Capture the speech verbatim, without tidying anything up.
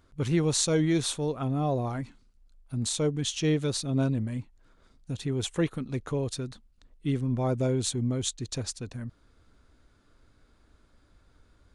But he was so useful an ally, and so mischievous an enemy, that he was frequently courted, even by those who most detested him.